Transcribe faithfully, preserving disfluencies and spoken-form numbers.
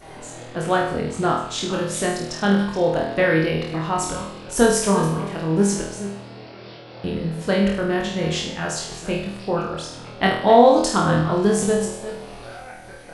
As likely as not, she would have sent a ton of coal that very day to the hospital. So strongly had Elizabeth inflamed her imagination as to the fate of Porter's. And all the time, Elizabeth